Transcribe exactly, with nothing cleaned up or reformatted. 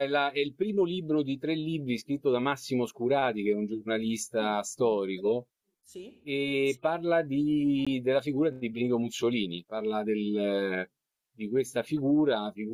è, la, è il primo libro di tre libri scritto da Massimo Scurati, che è un giornalista storico, sì. E parla di, della figura di Benito Mussolini, parla del, di questa figura,